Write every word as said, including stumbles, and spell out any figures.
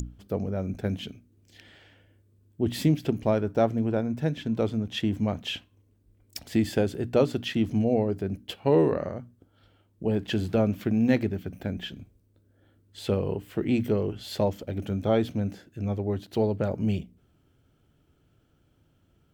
It's done without intention, which seems to imply that davening without intention doesn't achieve much. So he says it does achieve more than Torah, which is done for negative intention. So for ego, self-aggrandizement, in other words, it's all about me.